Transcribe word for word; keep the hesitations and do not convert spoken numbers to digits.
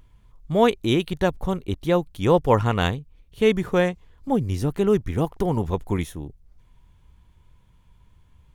মই এই কিতাপখন এতিয়াও কিয় পঢ়া নাই সেই বিষয়ে মই নিজকে লৈ বিৰক্ত অনুভৱ কৰিছোঁ।